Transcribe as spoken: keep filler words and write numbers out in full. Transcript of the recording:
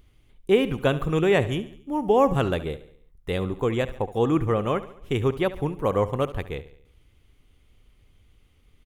এই দোকানখনলৈ আহি মোৰ বৰ ভাল লাগে। তেওঁলোকৰ ইয়াত সকলো ধৰণৰ শেহতীয়া ফোন প্ৰদৰ্শনত থাকে।